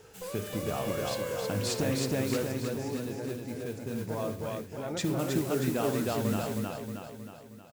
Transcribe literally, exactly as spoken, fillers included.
fifty dollars. I'm staying at the Residence at fifty-fifth and Broadway. two hundred thirty dollars a night.